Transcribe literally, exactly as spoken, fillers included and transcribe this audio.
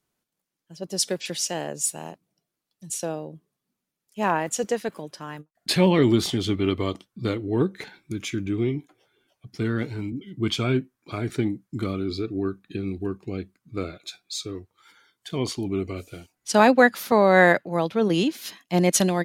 That's what the scripture says. That, and so, yeah, it's a difficult time. Tell our listeners a bit about that work that you're doing up there, and which I, I think God is at work in work like that. So tell us a little bit about that. So I work for World Relief, and it's an